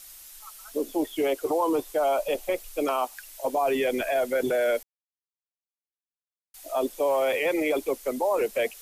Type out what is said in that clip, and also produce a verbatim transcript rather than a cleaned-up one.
de socioekonomiska effekterna av vargen är väl alltså en helt uppenbar effekt.